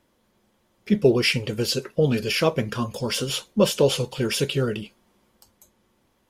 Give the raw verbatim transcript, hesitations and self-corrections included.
People wishing to visit only the shopping concourses must also clear security.